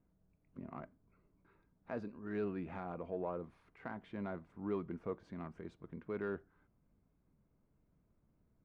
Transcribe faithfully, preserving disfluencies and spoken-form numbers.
you know, I, hasn't really had a whole lot of traction. I've really been focusing on Facebook and Twitter.